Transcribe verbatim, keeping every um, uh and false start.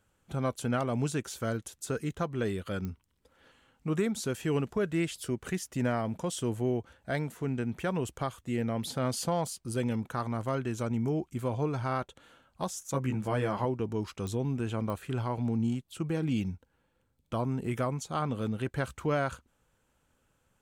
internationaler Musikswelt ze etablieren. Nodem se fir une puer Deeg zu Pristina am Kosovo eng vun den Pianospartien am Saint-Saëns segem Carnaval des Animaux iwwerholl hat, ass Sabine Weier Hauderbouchter Sondech an der Philharmonie zu Berlin. Dann e ganz anderen Repertoire.